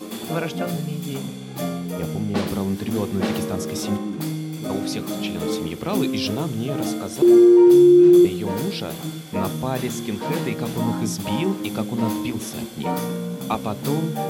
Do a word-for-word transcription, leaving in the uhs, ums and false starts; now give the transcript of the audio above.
новорожденными идеями. Я помню, я брал интервью одной пакистанской семьи. У всех членов семьи брал, и жена мне рассказала, ее мужа напали скинхеды, и как он их избил, и как он отбился от них. А потом